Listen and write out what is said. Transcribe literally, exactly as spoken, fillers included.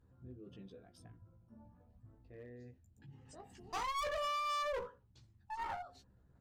Maybe we'll change that next time. Okay. Oh no!